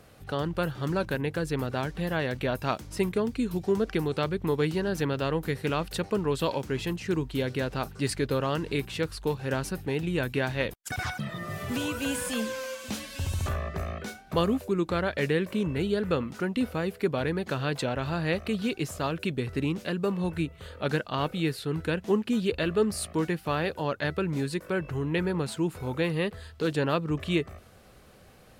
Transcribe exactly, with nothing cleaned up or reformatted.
खान पर हमला करने का जिम्मेदार ठहराया गया था। सिंक्योंग की हुकूमत के मुताबिक मुबैना जिम्मेदारों के खिलाफ छप्पन रोजा ऑपरेशन शुरू किया गया था, जिसके दौरान एक शख्स को हिरासत में लिया गया है। बीबीसी मारूफ गुलकारा एडेल की नई एल्बम पच्चीस के बारे में कहा जा रहा है कि ये इस साल की बेहतरीन एल्बम होगी। अगर आप ये सुनकर उनकी ये एल्बम स्पॉटिफाई और एप्पल म्यूजिक पर ढूंढने में मसरूफ हो गए हैं तो जनाब रुकिए,